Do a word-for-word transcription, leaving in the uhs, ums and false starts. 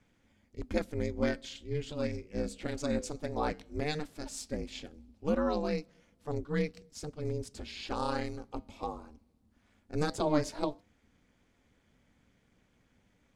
Epiphany, which usually is translated something like manifestation. Literally, from Greek, simply means to shine upon. And that's always helped